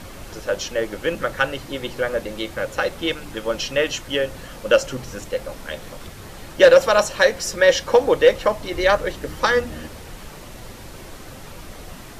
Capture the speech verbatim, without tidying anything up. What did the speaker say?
das halt schnell gewinnt. Man kann nicht ewig lange den Gegner Zeit geben. Wir wollen schnell spielen und das tut dieses Deck auch einfach. Ja, das war das Hulk Smash Combo Deck. Ich hoffe, die Idee hat euch gefallen.